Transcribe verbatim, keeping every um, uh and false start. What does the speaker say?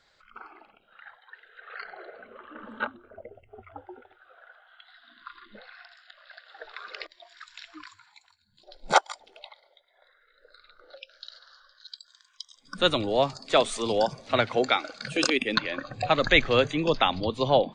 这种螺叫石螺，它的口感脆脆甜甜，它的贝壳经过打磨之后，